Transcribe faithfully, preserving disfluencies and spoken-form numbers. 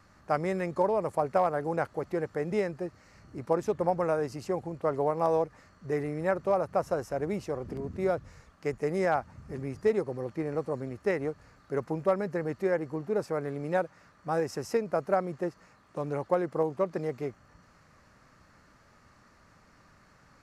También en Córdoba nos faltaban algunas cuestiones pendientes y por eso tomamos la decisión junto al gobernador de eliminar todas las tasas de servicios retributivas que tenía el Ministerio, como lo tienen otros ministerios, pero puntualmente en el Ministerio de Agricultura se van a eliminar más de sesenta trámites donde los cuales el productor tenía que